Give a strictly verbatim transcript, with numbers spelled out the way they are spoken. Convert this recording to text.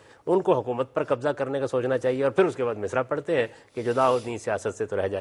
उनको हुकूमत पर कब्जा करने का सोचना चाहिए और फिर उसके बाद मिसरा पढ़ते हैं कि जुदा हो दी सियासत से तो रह जाए।